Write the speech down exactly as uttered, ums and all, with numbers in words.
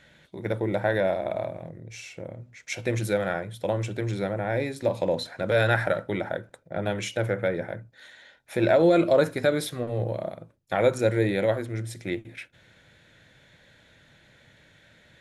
وكده كل حاجة مش مش مش هتمشي زي ما أنا عايز. طالما مش هتمشي زي ما أنا عايز، لا خلاص احنا بقى نحرق كل حاجة، أنا مش نافع في أي حاجة. في الأول قريت كتاب اسمه آه، عادات ذرية لواحد اسمه جيمس كلير.